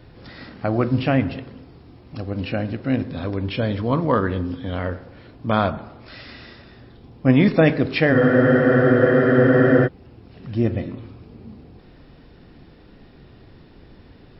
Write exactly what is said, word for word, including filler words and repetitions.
I wouldn't change it. I wouldn't change it for anything. I wouldn't change one word in, in our Bible. When you think of charity, giving,